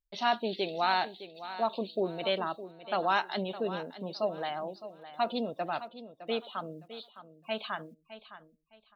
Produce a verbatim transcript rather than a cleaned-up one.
ทราบจริงๆว่าว่าคุณปูนไม่ได้รับแต่ว่าอันนี้คือหนูหนูส่งแล้วเท่าที่หนูจะแบบรีบทำให้ทัน